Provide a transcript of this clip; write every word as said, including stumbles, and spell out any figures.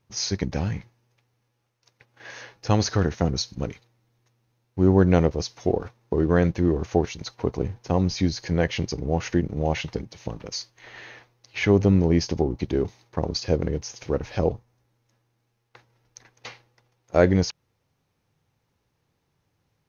sick and dying. Thomas Carter found us money. We were none of us poor, but we ran through our fortunes quickly. Thomas used connections on Wall Street and Washington to fund us. He showed them the least of what we could do, promised heaven against the threat of hell. Agnes